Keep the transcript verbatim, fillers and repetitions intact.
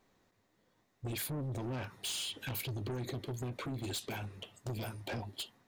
They formed The Lamps after the break-up of their previous band, The Van Pelt.